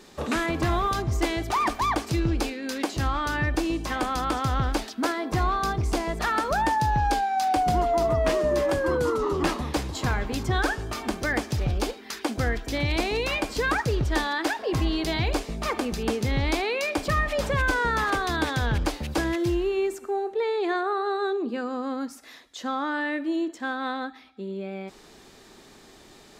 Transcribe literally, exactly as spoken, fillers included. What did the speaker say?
My dog says to you, Charvita. My dog says, ah, Charvita, birthday, birthday, Charvita. Happy B-Day, happy B-Day, Charvita. Feliz cumpleaños, Charvita, yeah.